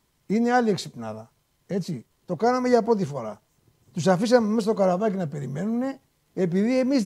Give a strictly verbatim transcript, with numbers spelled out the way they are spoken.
Είναι άλλη εξυπνάδα. Έτσι. Το κάναμε για πρώτη φορά. Τους αφήσαμε μέσα στο καραβάκι να περιμένουν, επειδή εμείς